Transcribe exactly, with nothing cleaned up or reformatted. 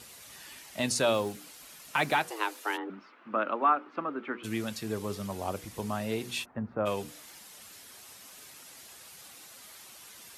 And so I got to have friends, but a lot, some of the churches we went to, there wasn't a lot of people my age. And so